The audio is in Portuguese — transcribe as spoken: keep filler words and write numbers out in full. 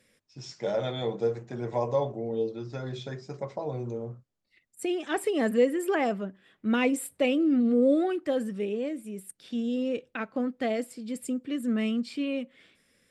Esses caras, meu, devem ter levado algum, e às vezes é isso aí que você tá falando, né? Sim, assim, às vezes leva, mas tem muitas vezes que acontece de simplesmente